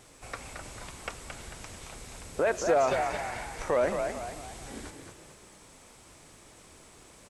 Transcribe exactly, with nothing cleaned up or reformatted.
Let's uh, pray.